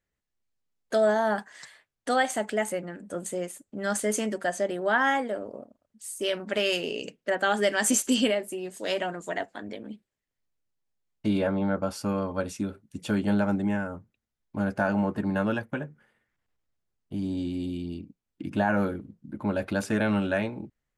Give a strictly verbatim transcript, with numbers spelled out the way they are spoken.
toda, toda esa clase, ¿no? Entonces, no sé si en tu caso era igual o siempre tratabas de no asistir así fuera o no fuera pandemia. Y a mí me pasó parecido. De hecho, yo en la pandemia, bueno, estaba como terminando la escuela y, y claro, como las clases eran online.